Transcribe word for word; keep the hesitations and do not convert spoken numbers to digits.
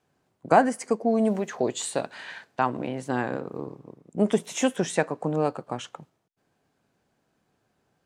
гадость какую-нибудь, хочется, там, я не знаю, ну, то есть ты чувствуешь себя как унылая какашка.